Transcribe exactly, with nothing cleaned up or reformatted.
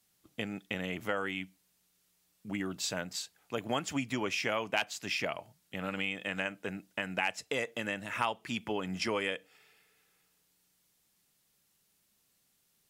in in a very weird sense. Like once we do a show, that's the show. You know what I mean? And then and, and that's it. And then how people enjoy it